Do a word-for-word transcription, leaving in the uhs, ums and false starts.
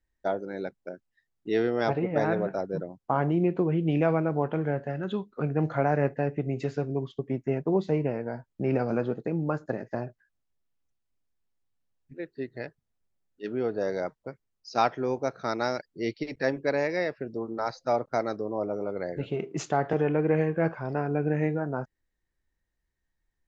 Charge नहीं लगता है। ये भी मैं अरे आपको पहले यार, बता दे रहा हूँ। पानी में तो वही नीला वाला बॉटल रहता है ना, जो एकदम खड़ा रहता है, फिर नीचे से हम लोग उसको पीते हैं, तो वो सही रहेगा। नीला वाला जो रहता है मस्त रहता है। चलिए ठीक है, ये भी हो जाएगा आपका। साठ लोगों का खाना एक ही टाइम का रहेगा या फिर दो, नाश्ता और खाना दोनों अलग अलग रहेगा? देखिए, स्टार्टर अलग रहेगा, खाना अलग रहेगा, नाश्ता